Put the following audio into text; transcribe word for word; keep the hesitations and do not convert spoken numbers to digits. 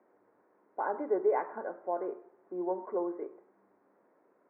but until the day I can't afford it, we won't close it.